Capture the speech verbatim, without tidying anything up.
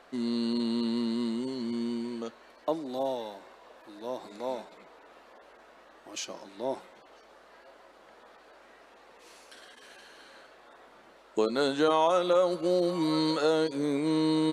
الله الله الله ما شاء الله. ونجعلهم أئمة